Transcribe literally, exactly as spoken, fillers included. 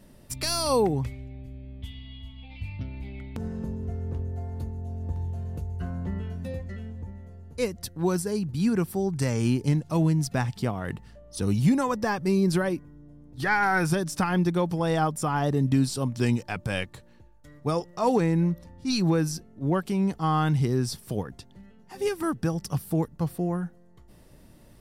Let's go! It was a beautiful day in Owen's backyard. So you know what that means, right? Yes, it's time to go play outside and do something epic. Well, Owen, he was working on his fort. Have you ever built a fort before?